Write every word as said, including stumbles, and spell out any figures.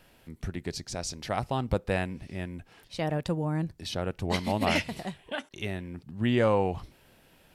pretty good success in triathlon. But then in shout out to Warren, shout out to Warren Molnar in Rio,